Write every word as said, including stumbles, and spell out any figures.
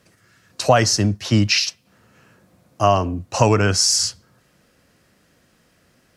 twice impeached um, POTUS